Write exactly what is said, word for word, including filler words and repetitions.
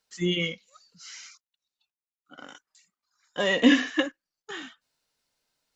Sì. Eh.